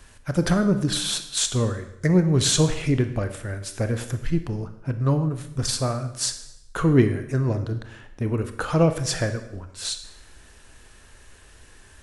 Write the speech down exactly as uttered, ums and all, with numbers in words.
At the time of this story, England was so hated by France that if the people had known of Massad's career in London, they would have cut off his head at once.